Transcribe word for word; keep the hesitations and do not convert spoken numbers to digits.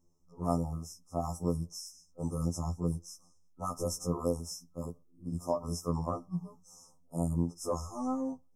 runners, triathletes, endurance athletes, not just to race, but you can call it race for more. Mm-hmm. And so how